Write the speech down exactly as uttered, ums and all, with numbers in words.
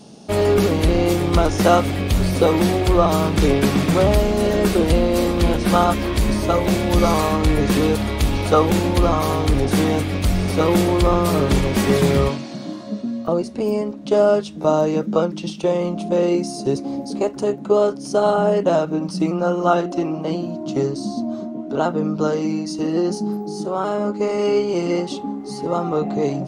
Myself for so long, been wearing a smile for so long, it's real, so long, it's real, so long, it's real. Always being judged by a bunch of strange faces, scared to go outside, haven't seen the light in ages, but I've been places, so I'm okay-ish, so I'm okay.